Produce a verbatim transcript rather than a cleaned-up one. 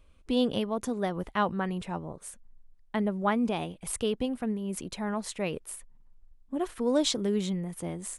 being able to live without money troubles, and of one day escaping from these eternal straits. What a foolish illusion this is!